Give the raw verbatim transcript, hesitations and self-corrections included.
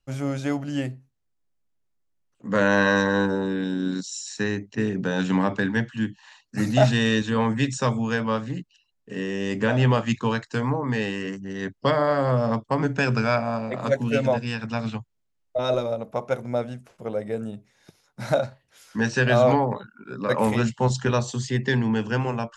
Je- J'ai oublié. Ben, c'était, ben, je me rappelle même plus. J'ai dit, j'ai, j'ai envie de savourer ma vie et gagner ma vie correctement, mais pas, pas me perdre à, à courir Exactement. derrière de l'argent. Voilà, voilà, pas perdre ma vie pour la gagner. Mais Ah, sérieusement, là, en vrai, sacré. je pense que la société nous met vraiment la